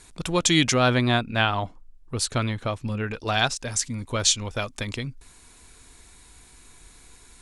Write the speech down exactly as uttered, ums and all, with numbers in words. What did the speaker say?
But what are you driving at now? Raskolnikov muttered at last, asking the question without thinking.